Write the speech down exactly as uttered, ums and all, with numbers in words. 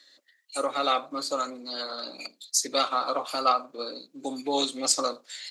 اروح العب مثلا آه، سباحة، اروح العب آه، جمباز مثلا.